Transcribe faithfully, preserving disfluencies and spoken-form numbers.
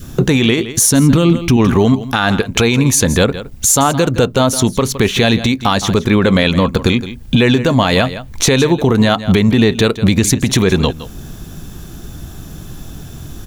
കൊൽക്കത്തയിലെ central tool room and training centre Sagar Datta super speciality ആശുപത്രിയുടെ മേൽനോട്ടത്തിൽ ലളിതമായ ചെലവ് കുറഞ്ഞ വെന്റിലേറ്റർ വികസിപ്പിച്ചു വരുന്നു.